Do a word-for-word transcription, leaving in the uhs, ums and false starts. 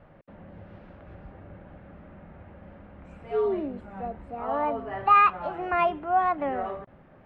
Oh, that is my brother.